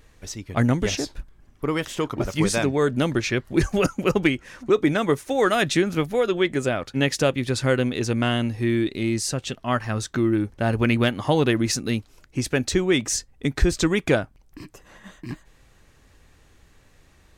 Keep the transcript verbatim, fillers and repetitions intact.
I see. Our numbership. Yes. What do we have to talk about? With use of the word numbership, we'll, we'll be we'll be number four in iTunes before the week is out. Next up, you've just heard him, is a man who is such an art house guru that when he went on holiday recently, he spent two weeks in Costa Rica.